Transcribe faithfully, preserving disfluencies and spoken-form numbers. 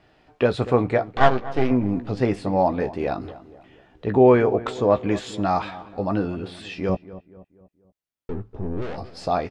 Så funkar allting precis som vanligt igen. Det går ju också att lyssna om man nu gör på sajt.